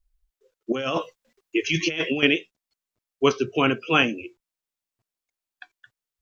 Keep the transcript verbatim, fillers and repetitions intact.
Well, if you can't win it, what's the point of playing it?